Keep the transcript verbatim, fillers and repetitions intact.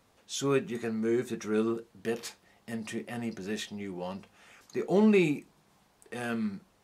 so that you can move the drill bit into any position you want. The only um,